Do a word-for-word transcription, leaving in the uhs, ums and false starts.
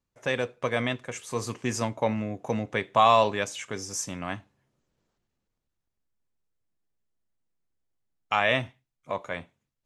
carteira de pagamento que as pessoas utilizam como, como o PayPal e essas coisas assim, não é? Ah, é? Ok.